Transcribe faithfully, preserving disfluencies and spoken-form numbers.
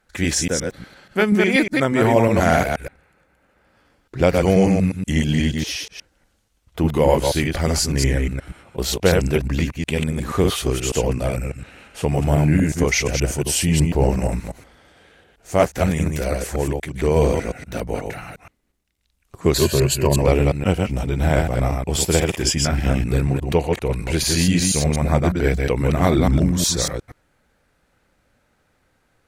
kvisten. Vem vet när vi har dem här? Platon Ilyich tog av sig pansningen och spände blicken i sjöföreståndaren som om han nu först hade fått syn på honom. Fattar ni inte att folk dör där borta? Sjöföreståndaren öppnade nävarna och sträckte sina händer mot doktorn precis som han hade bett om en allmosar.